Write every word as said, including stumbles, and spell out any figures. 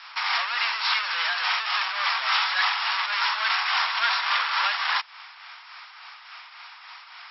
Already this year they had a fifth in Northwest, second in Newburyport, first in Point Pleasant.